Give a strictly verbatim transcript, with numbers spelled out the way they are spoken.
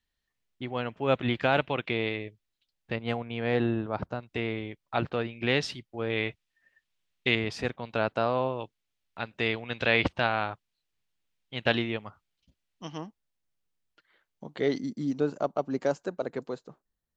Y bueno, pude aplicar porque tenía un nivel bastante alto de inglés y pude eh, ser contratado ante una entrevista en tal idioma. Ujú. Ok, y, y entonces ¿ap- aplicaste para qué puesto?